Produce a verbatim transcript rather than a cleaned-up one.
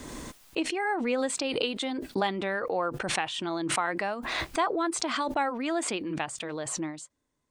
If you're a real estate agent, lender, or professional in Fargo that wants to help our real estate investor listeners,